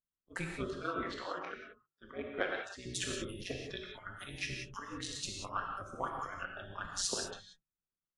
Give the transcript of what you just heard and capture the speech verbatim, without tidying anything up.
Looking through the earliest origin, the red granite seems to have been ejected from an ancient pre-existing mine of white granite and mica slate.